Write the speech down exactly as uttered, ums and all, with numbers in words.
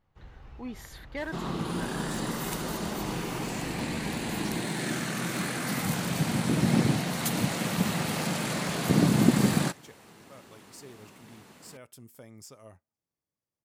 Ur yessefk ara ad txedmemt. But like you say, there can be certain things that are